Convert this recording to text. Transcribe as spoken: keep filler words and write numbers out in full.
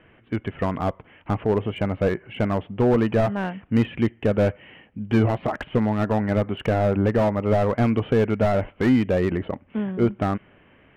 utifrån att han får oss att känna, sig, känna oss dåliga, Nej. misslyckade. Du har sagt så många gånger att du ska lägga av med det där och ändå så är du där, fy dig liksom. Mm. Utan